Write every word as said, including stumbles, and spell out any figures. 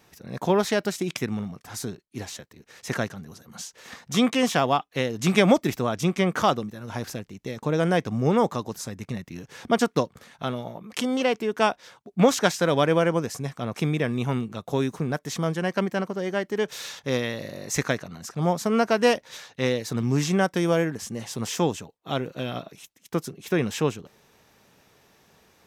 ね、殺し屋として生きている者も多数いらっしゃるという世界観でございます。人権者は、えー、人権を持っている人は人権カードみたいなのが配布されていて、これがないと物を買うことさえできないという、まあ、ちょっとあの近未来というか、もしかしたら我々もですね、あの近未来の日本がこういう風になってしまうんじゃないかみたいなことを描いている、えー、世界観なんですけども、その中で、えー、そのムジナと言われるですね、その少女あるあ一つ一人の少女が